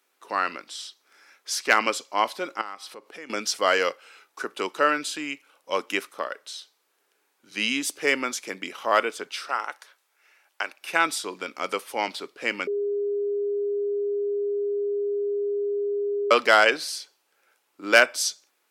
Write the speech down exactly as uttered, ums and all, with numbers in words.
requirements. Scammers often ask for payments via cryptocurrency or gift cards. These payments can be harder to track and cancel than other forms of payment. Well, guys, let's